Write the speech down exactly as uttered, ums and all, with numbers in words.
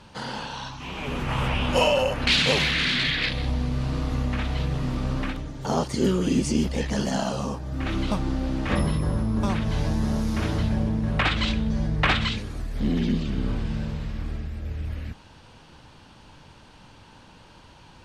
Oh, oh. All too easy, Piccolo. Oh. Oh. Mm.